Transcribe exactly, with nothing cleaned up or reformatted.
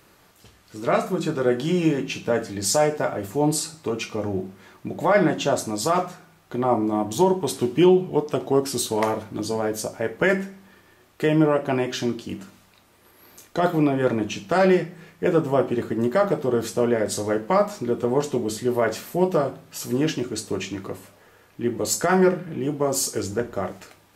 Здравствуйте, дорогие читатели сайта айфонс точка ру. Буквально час назад к нам на обзор поступил вот такой аксессуар. Называется iPad Camera Connection Kit. Как вы, наверное, читали, это два переходника, которые вставляются в iPad для того, чтобы сливать фото с внешних источников. Либо с камер, либо с эс ди карт.